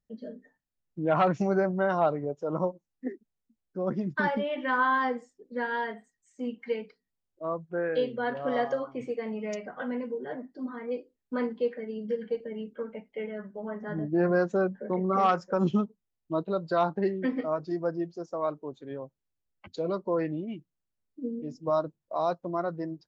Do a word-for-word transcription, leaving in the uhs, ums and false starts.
चलता। यार मुझे, मैं हार गया, चलो। कोई नहीं। अरे राज, राज, सीक्रेट। अबे एक बार खुला तो वो यार। किसी का नहीं रहेगा, और मैंने बोला तुम्हारे मन के करीब, दिल के करीब प्रोटेक्टेड है, बहुत ज्यादा ये वैसे तुम ना प्रोटेक्टेड है। आजकल मतलब जाते ही अजीब अजीब से सवाल पूछ रही हो। चलो कोई नहीं। हम्म, इस बार आज तुम्हारा दिन